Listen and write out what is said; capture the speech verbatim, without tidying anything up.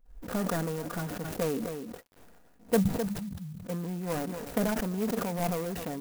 programming across the state. The, the in New York set off a musical revolution